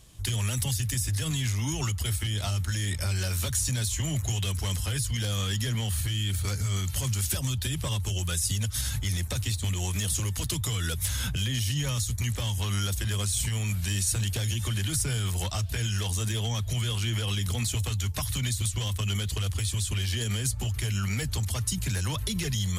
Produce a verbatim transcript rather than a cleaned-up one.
En l'intensité ces derniers jours, le préfet a appelé à la vaccination au cours d'un point presse où il a également fait euh, preuve de fermeté par rapport aux bassines. Il n'est pas question de revenir sur le protocole. Les J A soutenus par la Fédération des syndicats agricoles des Deux-Sèvres appellent leurs adhérents à converger vers les grandes surfaces de Parthenay ce soir afin de mettre la pression sur les G M S pour qu'elles mettent en pratique la loi Egalim.